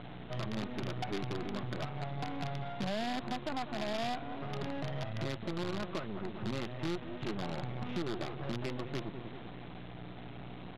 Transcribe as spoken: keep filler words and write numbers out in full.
寒い日が続いておりますが、ねえ、傘がね、えー、その中にですね、スイッチのシューが、任天堂スイッチ